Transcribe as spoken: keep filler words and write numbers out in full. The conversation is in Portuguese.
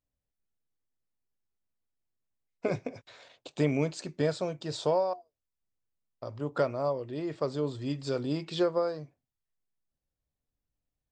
Que tem muitos que pensam que só abrir o canal ali, fazer os vídeos ali, que já vai.